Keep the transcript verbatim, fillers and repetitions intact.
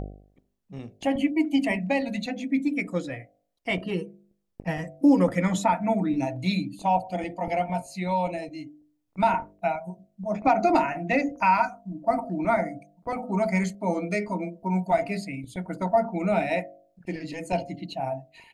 Mm. ChatGPT, cioè il bello di ChatGPT che cos'è? È che eh, uno che non sa nulla di software, di programmazione, di, ma eh, può fare domande a qualcuno, qualcuno che risponde con un, con un qualche senso, e questo qualcuno è l'intelligenza artificiale.